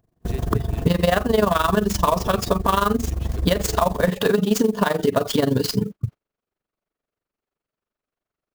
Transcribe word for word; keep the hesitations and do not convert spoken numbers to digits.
Wir werden im Rahmen des Haushaltsverfahrens jetzt auch öfter über diesen Teil debattieren müssen.